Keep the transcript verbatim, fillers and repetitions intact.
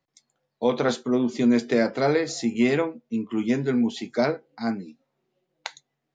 Otras producciones teatrales siguieron, incluyendo el musical "Annie".